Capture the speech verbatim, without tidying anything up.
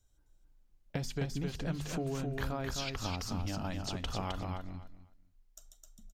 Es wird nicht empfohlen, Kreisstraßen hier einzutragen.